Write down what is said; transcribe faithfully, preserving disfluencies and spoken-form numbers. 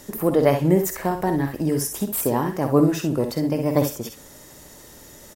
wurde der Himmelskörper nach Iustitia, der römischen Göttin der Gerechtigkeit.